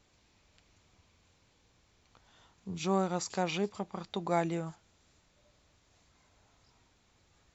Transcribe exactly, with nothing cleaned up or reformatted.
джой расскажи про португалию